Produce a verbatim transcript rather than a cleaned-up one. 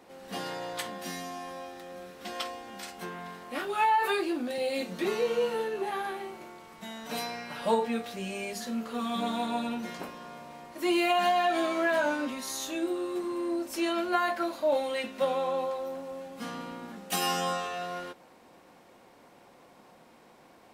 Now wherever you may be tonight, I hope you're pleased and calm. The air around you soothes you like a holy balm.